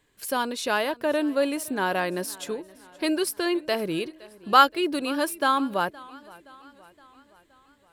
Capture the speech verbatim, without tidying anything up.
افسانہٕ شایع کرن وٲلِس ناراینس چھُ ہندوستٲنی تحریر باقی دنیاہَس تام واتناونہٕ خٲطرٕ